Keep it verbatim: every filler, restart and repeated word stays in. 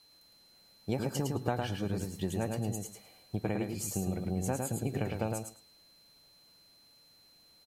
Я хотел бы также выразить признательность неправительственным организациям и гражданским